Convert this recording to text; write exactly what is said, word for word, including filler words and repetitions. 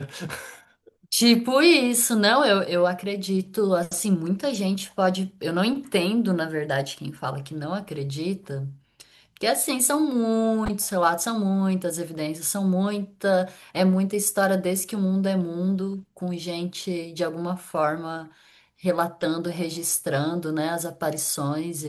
Tipo isso, não, eu, eu acredito, assim, muita gente pode, eu não entendo, na verdade, quem fala que não acredita, porque assim, são muitos relatos, são muitas evidências, são muita, é muita história desde que o mundo é mundo, com gente de alguma forma relatando, registrando, né, as aparições